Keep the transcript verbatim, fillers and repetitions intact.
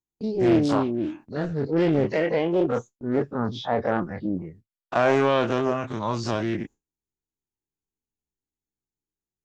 음, 나는 우리는 짤짤인 거 위해서는 잘 가는 말인데. ايوه ده اللي انا كان قصدي عليه.